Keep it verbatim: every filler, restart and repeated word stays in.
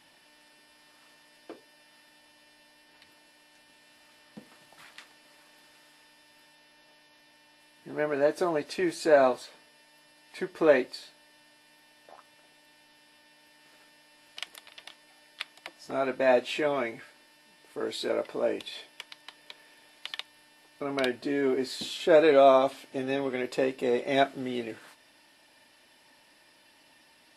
Remember, that's only two cells, two plates. It's not a bad showing for a set of plates. What I'm going to do is shut it off, and then we're going to take a amp meter.